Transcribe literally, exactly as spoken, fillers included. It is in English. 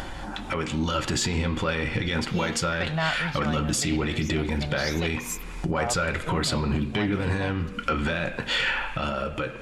I would love to see him play against Whiteside. I would love to see what he could do against Bagley. Whiteside, of course, someone who's bigger than him, a vet, uh, but